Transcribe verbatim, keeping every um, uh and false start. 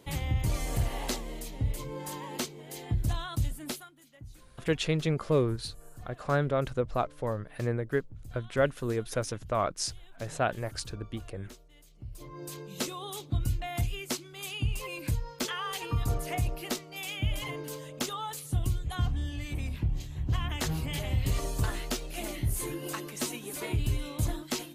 After changing clothes, I climbed onto the platform, and in the grip of dreadfully obsessive thoughts, I sat next to the beacon.